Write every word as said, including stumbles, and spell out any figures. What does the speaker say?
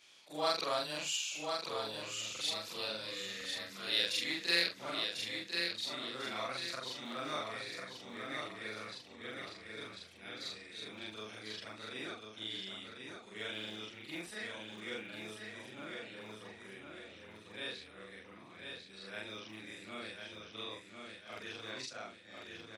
Cuatro años, cuatro años de presencia de María Chivite, María Chivite. Sí, yo creo que ahora se está acostumbrando a que se está acostumbrando a que los ocurriones, que al final se unen todos aquellos que han perdido, todos aquellos que han perdido. Ocurrió en el año dos mil quince, ocurrió en el año dos mil diecinueve, y luego ocurrió en el año dos mil tres. Creo que, bueno, desde el año dos mil diecinueve, el año dos mil diecinueve, Partido Socialista, Partido Socialista.